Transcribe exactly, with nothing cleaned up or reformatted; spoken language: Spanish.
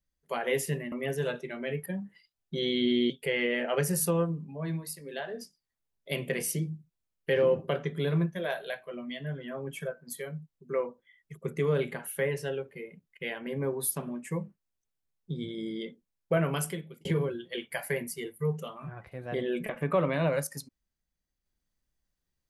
parecen en economías de Latinoamérica y que a veces son muy, muy similares entre sí, pero particularmente la, la colombiana me llama mucho la atención. Por ejemplo, el cultivo del café es algo que, que a mí me gusta mucho y, bueno, más que el cultivo, el, el café en sí, el fruto, ¿no? Ah, ok, Y dale. el café colombiano la verdad es que es